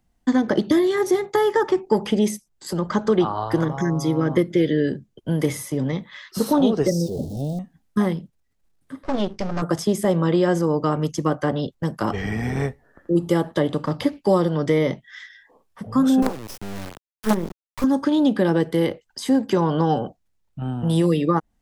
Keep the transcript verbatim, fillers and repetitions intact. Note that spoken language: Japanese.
あ、なんかイタリア全体が結構キリストのカトリックな感じは出ああ、てるんですよね。どこに行ってそうですよも、ね。はい。どこに行ってもなんか小さいマリア像が道端になんかええ、置いてあったりとか結構あるので、他面白いの、ですね。はい、他の国に比べて宗教のうん。匂いは